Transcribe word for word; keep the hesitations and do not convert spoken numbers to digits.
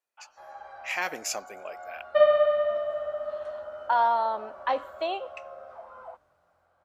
having something like that? Um, I think